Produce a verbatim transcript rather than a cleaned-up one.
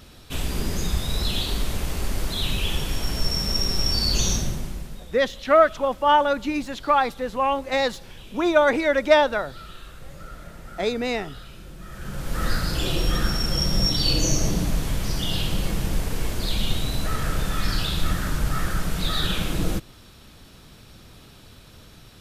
This church will follow Jesus Christ as long as we are here together. Amen.